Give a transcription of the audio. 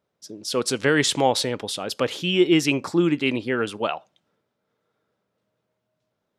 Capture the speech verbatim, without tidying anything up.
So it's a very small sample size, but he is included in here as well.